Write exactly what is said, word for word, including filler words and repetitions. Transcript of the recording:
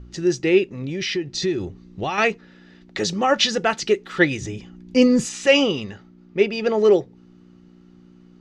to this date, and you should too. Why? Because March is about to get crazy, insane, maybe even a little